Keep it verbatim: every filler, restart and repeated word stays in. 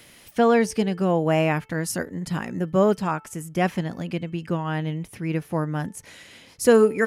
Filler's going to go away after a certain time. The Botox is definitely going to be gone in three to four months. So you're